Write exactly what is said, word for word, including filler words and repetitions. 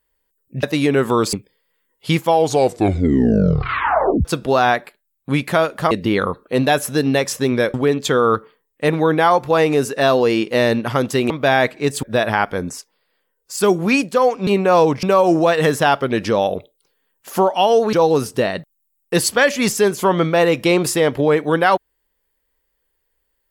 At the university, he falls off the horse to black. We cut co- a deer, and that's the next thing that Winter, and we're now playing as Ellie and hunting him back. It's that happens. So we don't know, know what has happened to Joel. For all we know, Joel is dead. Especially since from a meta game standpoint, we're now